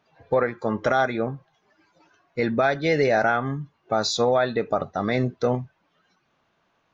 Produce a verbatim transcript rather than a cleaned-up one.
Por el contrario, el valle de Aram pasó al departamento